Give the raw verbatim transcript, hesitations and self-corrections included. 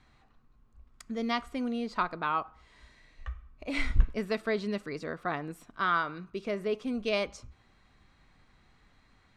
The next thing we need to talk about is the fridge and the freezer, friends, um, because they can get